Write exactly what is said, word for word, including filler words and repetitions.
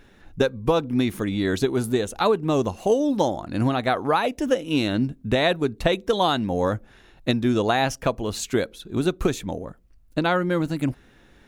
that bugged me for years. It was this. I would mow the whole lawn, and when I got right to the end, Dad would take the lawnmower and do the last couple of strips. It was a push mower. And I remember thinking,